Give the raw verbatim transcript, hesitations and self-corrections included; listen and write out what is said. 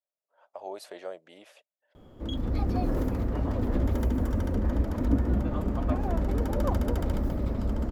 Arroz, feijão e bife.